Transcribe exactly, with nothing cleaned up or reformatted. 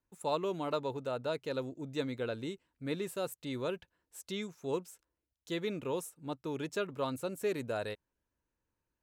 Follow ಮಾಡಬಹುದಾದ ಕೆಲವು ಉದ್ಯಮಿಗಳಲ್ಲಿ Melissa Stewart, Steve Forbes, Kevin rose ಮತ್ತು ರಿಚರ್ಡ್ ಬ್ರಾನ್ಸನ್ ಸೇರಿದ್ದಾರೆ.